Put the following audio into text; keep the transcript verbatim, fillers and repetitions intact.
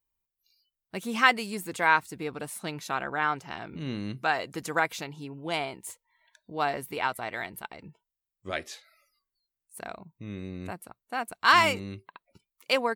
Like, he had to use the draft to be able to slingshot around him, mm. but the direction he went was the outside or inside. Right. So, mm. that's all. That's I. Mm. It worked.